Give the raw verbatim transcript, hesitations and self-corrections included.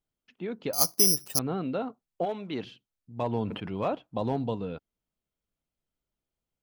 Diyor ki Akdeniz çanağında on bir balon türü var. Balon balığı